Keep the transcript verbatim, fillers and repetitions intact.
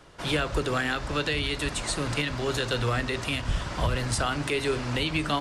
ये आपको दवाएं, आपको पता है ये जो चीज़ें होती हैं बहुत ज़्यादा दवाएं देती हैं और इंसान के जो नई भी काम